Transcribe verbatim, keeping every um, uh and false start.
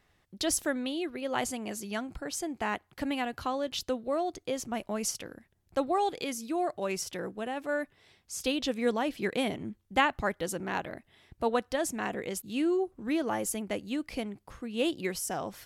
just for me, realizing as a young person that coming out of college, the world is my oyster. The world is your oyster, whatever stage of your life you're in. That part doesn't matter. But what does matter is you realizing that you can create yourself